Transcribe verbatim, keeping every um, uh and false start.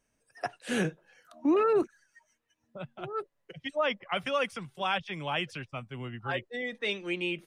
Woo! I feel like I feel like some flashing lights or something would be pretty. I do think we need